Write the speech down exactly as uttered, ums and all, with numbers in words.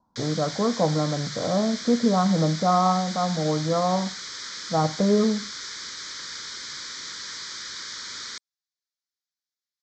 Thì rồi cuối cùng là mình sẽ, trước khi ăn thì mình cho rau mùi vô và tiêu.